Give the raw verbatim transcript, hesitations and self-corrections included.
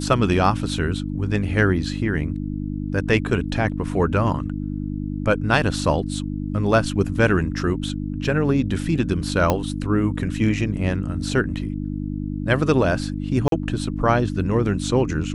some of the officers within Harry's hearing that they could attack before dawn, but night assaults, unless with veteran troops, generally defeated themselves through confusion and uncertainty. Nevertheless, he hoped to surprise the Northern soldiers